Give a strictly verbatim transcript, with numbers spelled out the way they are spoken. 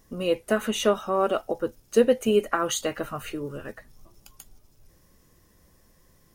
Mear tafersjoch hâlde op it te betiid ôfstekken fan fjurwurk.